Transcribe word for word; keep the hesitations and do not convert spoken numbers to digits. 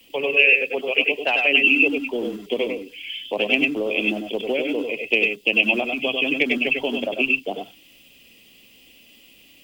pueblo de, de Puerto Rico está perdido el control. Por ejemplo, en nuestro pueblo este, tenemos la situación que muchos contratistas